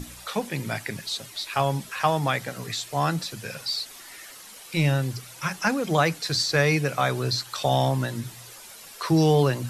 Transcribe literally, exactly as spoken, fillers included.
coping mechanisms. How, how am I going to respond to this? And I, I would like to say that I was calm and cool and